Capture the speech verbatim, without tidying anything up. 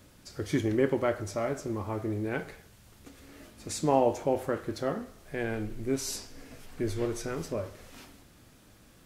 or excuse me, maple back and sides and mahogany neck. It's a small twelve fret guitar, and this is what it sounds like.